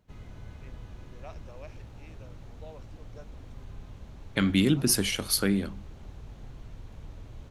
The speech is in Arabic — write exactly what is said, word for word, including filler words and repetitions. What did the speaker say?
إيه؟ لا ده واحد ايه، ده الموضوع واخدينه بجد. كان بيلبس الشخصية.